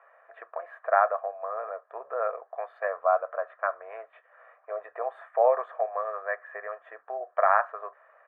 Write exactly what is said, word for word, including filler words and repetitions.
tipo uma estrada romana, toda conservada praticamente, e onde tem uns foros romanos, né, que seriam tipo praças.